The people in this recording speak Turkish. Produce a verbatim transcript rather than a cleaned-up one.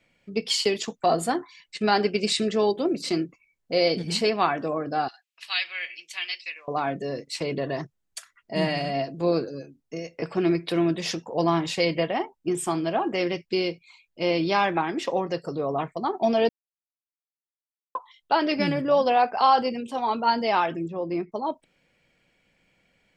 bir kişileri çok fazla. Şimdi ben de bilişimci olduğum için Hı e, hı. şey vardı orada, fiber internet veriyorlardı şeylere. Hı hı. E, bu e, ekonomik durumu düşük olan şeylere, insanlara devlet bir e, yer vermiş, orada kalıyorlar falan. Onlara ben de Hı gönüllü hı. olarak aa dedim tamam ben de yardımcı olayım falan.